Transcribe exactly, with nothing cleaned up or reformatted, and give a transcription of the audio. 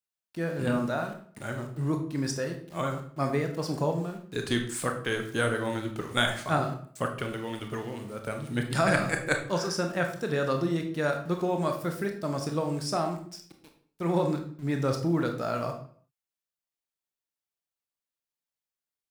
redan där. Nej, rookie mistake. Ja, ja. Man vet vad som kommer. Det är typ fyrtiofjärde gången du provar. Nej, fan. Ja. fyrtionde gången du provar. Det är ändå mycket. Ja, ja. Och så sen efter det då, då gick jag, då går man, förflyttar man sig långsamt från middagsbordet där då.